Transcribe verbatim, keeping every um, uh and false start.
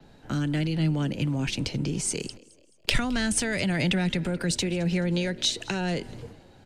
on ninety-nine point one in Washington, D C. Carol Massar in our Interactive Broker studio here in New York. Uh,